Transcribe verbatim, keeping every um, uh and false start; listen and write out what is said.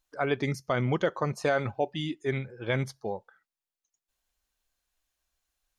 allerdings beim Mutterkonzern Hobby in Rendsburg.